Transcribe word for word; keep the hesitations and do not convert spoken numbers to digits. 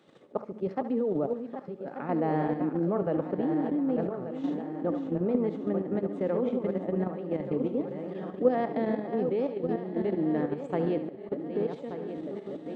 وقت كيخبي هو على المرضى الاخرين ما يخافش. دونك ما نتسرعوش في النوعيه هذه، ونداء للصياد